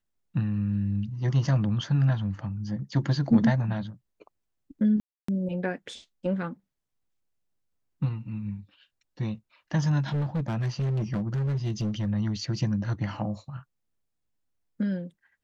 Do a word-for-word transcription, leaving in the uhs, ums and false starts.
嗯，有点像农村的那种房子，就不是古代的那种。嗯嗯，明白，平房。嗯嗯，对。但是呢，他们会把那些旅游的那些景点呢，又修建的特别豪华。嗯。